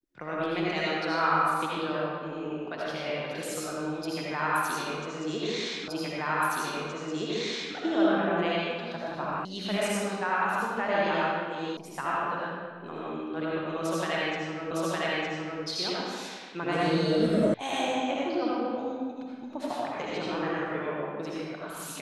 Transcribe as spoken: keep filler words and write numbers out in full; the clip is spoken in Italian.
Probabilmente hanno già seguito, mhmm, qualche qualche suono di musiche classiche e così musiche classiche e così, ma io allora andrei tutta pipata. Gli farei ascolta ascoltare gli album di di Disturbed, non non ricor non so bene se sono non so bene se sono vicino, magari è è musica un un un un po' forte, diciamo, non è proprio musica classica.